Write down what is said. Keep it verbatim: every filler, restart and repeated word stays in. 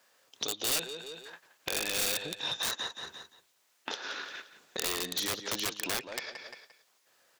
Dadı eee eee cırt cırtlak